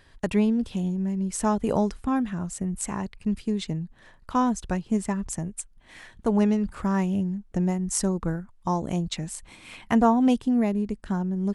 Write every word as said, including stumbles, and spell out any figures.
A dream came, and he saw the old farmhouse in sad confusion, caused by his absence, the women crying, the men sober, all anxious, and all making ready to come and look